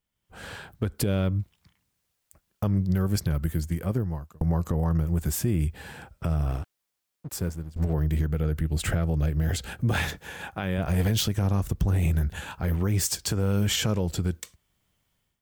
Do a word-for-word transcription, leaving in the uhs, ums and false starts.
But um, I'm nervous now because the other Marco, Marco Arment with a C, uh, says that it's boring to hear about other people's travel nightmares. But I, uh, I eventually got off the plane and I raced to the shuttle to the